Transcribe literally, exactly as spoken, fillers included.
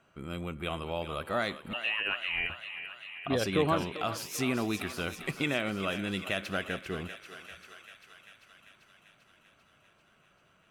And they went beyond the wall. They're like, all right, I'll yeah, see you. In a couple, I'll see you in a week or so. You know, and, like, and then he catch back up to him.